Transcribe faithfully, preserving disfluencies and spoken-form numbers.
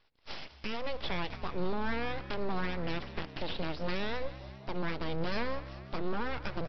I am in church that more and more mass practitioners learn, the more they know, the more of an